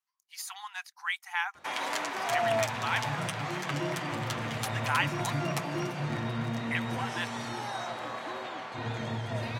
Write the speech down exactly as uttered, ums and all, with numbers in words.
He's someone that's great to have. Everything that I've heard, the guy's lucky. And one that